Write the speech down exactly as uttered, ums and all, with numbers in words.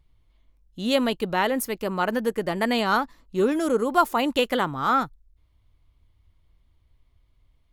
இஎம்ஐக்கு balance வைக்க மறந்ததுக்கு தண்டனையா எழுநூறு ரூபா ஃபைன் கேக்கலாமா?